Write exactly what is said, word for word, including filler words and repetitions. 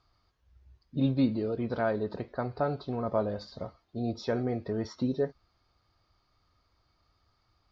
Il video ritrae le tre cantanti in una palestra, inizialmente vestite